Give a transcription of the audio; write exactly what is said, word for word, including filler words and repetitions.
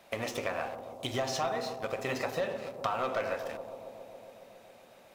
en este canal. Y ya sabes lo que tienes que hacer para no perderte.